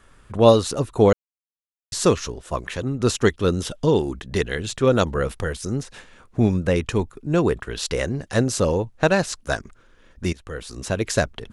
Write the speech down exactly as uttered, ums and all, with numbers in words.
It was, of course, a social function. The Stricklands owed dinners to a number of persons whom they took no interest in, and so had asked them. These persons had accepted.